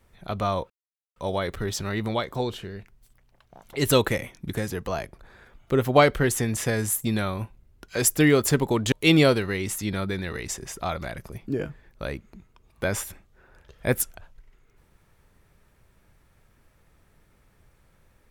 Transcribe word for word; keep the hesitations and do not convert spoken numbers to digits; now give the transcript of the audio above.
about a white person or even white culture, it's okay because they're black. But if a white person says, you know, a stereotypical any other race, you know, then they're racist automatically. Yeah. Like that's that's